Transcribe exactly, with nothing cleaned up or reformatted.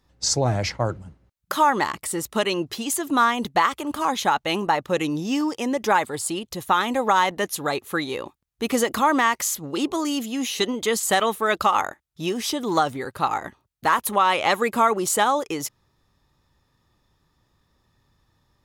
slash Hartman. CarMax is putting peace of mind back in car shopping by putting you in the driver's seat to find a ride that's right for you. Because at CarMax, we believe you shouldn't just settle for a car. You should love your car. That's why every car we sell is